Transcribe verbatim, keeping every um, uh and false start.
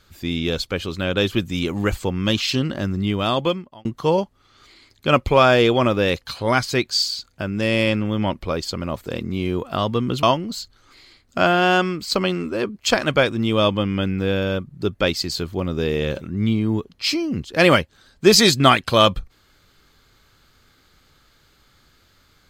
the uh, specials nowadays with the Reformation and the new album, Encore. Going to play one of their classics, and then we might play something off their new album as well. Um, something they're chatting about the new album and the the basis of one of their new tunes. Anyway, this is Nightclub.